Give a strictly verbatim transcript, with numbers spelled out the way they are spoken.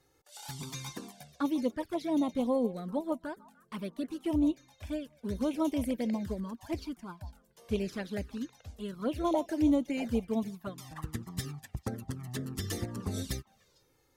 Envie de partager un apéro ou un bon repas? Avec Épicure Me, crée ou rejoins des événements gourmands près de chez toi. Télécharge l'appli et rejoins la communauté des bons vivants.